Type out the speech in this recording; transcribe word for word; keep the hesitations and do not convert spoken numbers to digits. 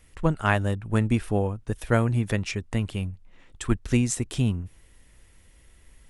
one eyelid when before the throne he ventured thinking 'twould please the king.